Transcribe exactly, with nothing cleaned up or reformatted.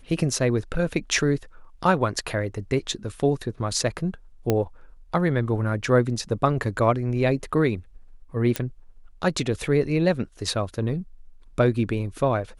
he can say with perfect truth, "I once carried the ditch at the fourth with my second," or "I remember when I drove into the bunker guarding the eighth green," or even "I did a three at the eleventh this afternoon," bogey being five.